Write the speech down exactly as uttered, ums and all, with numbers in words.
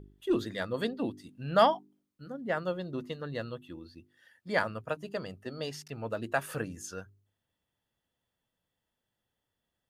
Chiusi, li hanno venduti. No, non li hanno venduti e non li hanno chiusi. Li hanno praticamente messi in modalità freeze.